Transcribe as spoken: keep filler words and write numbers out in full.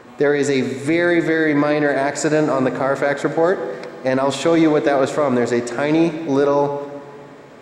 There is a very, very minor accident on the Carfax report, and I'll show you what that was from. There's a tiny little